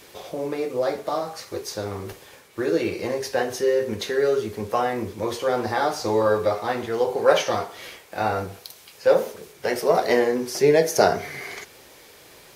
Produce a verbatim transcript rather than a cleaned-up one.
homemade light box with some really inexpensive materials you can find most around the house or behind your local restaurant. Um, so, thanks a lot and see you next time.